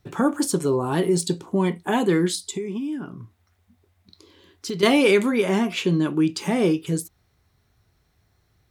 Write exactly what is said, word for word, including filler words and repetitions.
The purpose of the light is to point others to Him. Today, every action that we take has